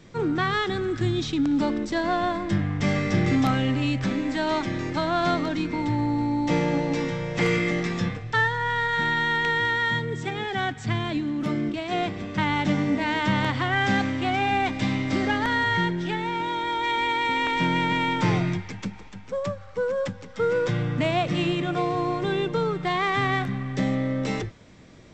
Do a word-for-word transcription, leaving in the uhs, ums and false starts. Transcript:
많은 근심 걱정 멀리 던져버리고 언제나 자유롭게 아름답게 그렇게 우후후 내일은 오늘